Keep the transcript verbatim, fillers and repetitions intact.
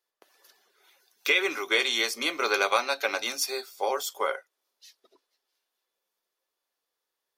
Kevin Ruggeri es miembro de la banda canadiense Foursquare.